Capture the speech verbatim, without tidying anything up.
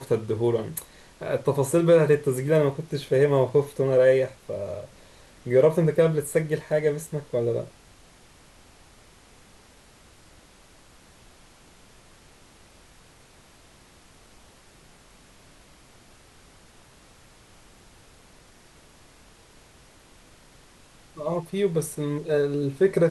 اديهوله. التفاصيل بتاعت التسجيل انا ما كنتش فاهمها وخفت وانا رايح. ف جربت انت كده بتسجل حاجة باسمك ولا لا؟ اه فيه، بس الم- الفكرة